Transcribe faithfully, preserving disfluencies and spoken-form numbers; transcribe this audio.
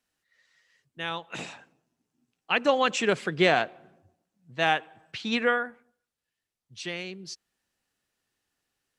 Now, I don't want you to forget that Peter, James,